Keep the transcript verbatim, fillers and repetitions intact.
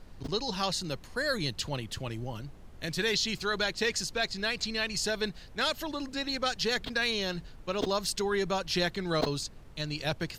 Little House on the Prairie in twenty twenty-one. And today's She Throwback takes us back to nineteen ninety-seven, not for a little ditty about Jack and Diane, but a love story about Jack and Rose and the epic